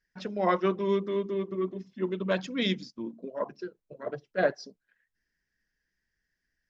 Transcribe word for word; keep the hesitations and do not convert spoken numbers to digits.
móvel do, do, do, do filme do Matt Reeves, do, com, Robert, com Robert Pattinson.